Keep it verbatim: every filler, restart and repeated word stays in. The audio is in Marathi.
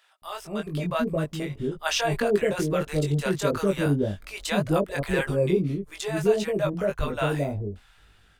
आज मन की बात मध्ये अशा एका क्रीडा स्पर्धेची चर्चा करूया की ज्यात आपल्या खेळाडूंनी विजयाचा झेंडा फडकवला आहे.